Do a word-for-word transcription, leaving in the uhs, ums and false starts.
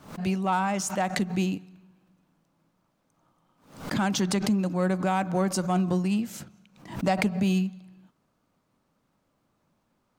be lies, that could be contradicting the word of God, words of unbelief. That could be